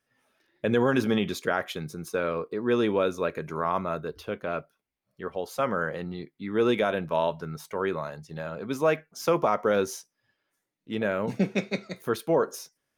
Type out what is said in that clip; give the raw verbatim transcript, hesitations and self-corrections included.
And there weren't as many distractions. And so it really was like a drama that took up your whole summer, and you, you really got involved in the storylines. You know, it was like soap operas, you know, for sports.